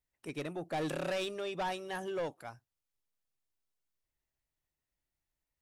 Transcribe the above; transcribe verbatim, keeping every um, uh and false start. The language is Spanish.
que quieren buscar el reino y vainas locas.